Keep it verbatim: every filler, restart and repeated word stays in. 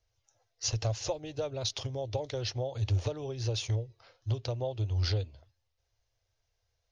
C'est un formidable instrument d'engagement et de valorisation, notamment de nos jeunes.